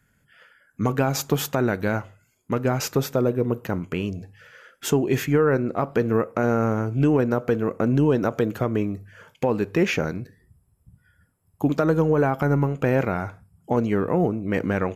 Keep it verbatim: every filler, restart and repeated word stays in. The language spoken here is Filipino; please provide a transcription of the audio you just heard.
Magastos talaga. Magastos talaga mag-campaign. So if you're an up and uh, new and up and uh, new and up and coming politician, kung talagang wala ka namang pera on your own, may merong